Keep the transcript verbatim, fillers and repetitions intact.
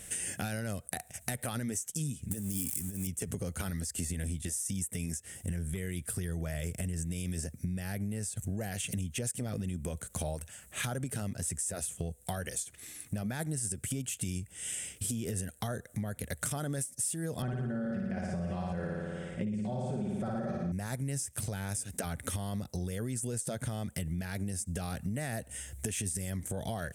I don't know, economist-y than the than the typical economist, because, you know, he just sees things in a very clear way. And his name is Magnus Resch, and he just came out with a new book called How to Become a Successful Artist. Now, Magnus is a P H D. He is an art market economist, serial entrepreneur, and best-selling author. And he's also the founder of Magnus Class dot com, Larry's List dot com, and Magnus dot net, the Shazam for art.